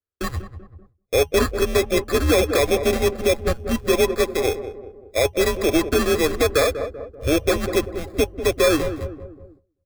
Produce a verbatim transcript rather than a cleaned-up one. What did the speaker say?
ଆପଣଙ୍କ ପୋଖରୀର କାମ କରୁଥିବା ପ୍ରତିଜଣଙ୍କ ସହ ଆପଣଙ୍କ ହୋଟେଲରେ ରହିବାଟା ମୋ ପାଇଁ ଏକ ଉତ୍ତପ୍ତ ପାଇଁ